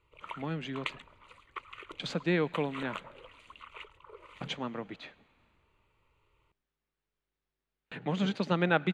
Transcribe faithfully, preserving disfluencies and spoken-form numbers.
v mojom živote? Čo sa deje okolo mňa? A čo mám robiť? Možno, že to znamená byť